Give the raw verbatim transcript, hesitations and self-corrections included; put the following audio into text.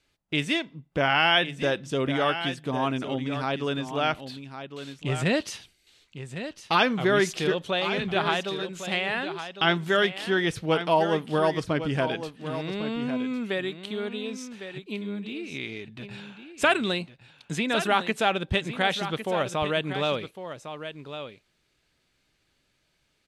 Is it bad is that it Zodiark bad is gone and only Hydaelyn is left? Only Hydaelyn is left? Is it? Is it? I'm Are very we still cu- playing I'm into Hydaelyn's hand. I'm very hand? curious what I'm all of where all this might be headed. Of, where all this might be headed. Very curious, mm, very indeed. Indeed. Suddenly, Xenos Suddenly, rockets out of the pit and Xenos crashes before us, all red and glowy. Before us, all red and glowy.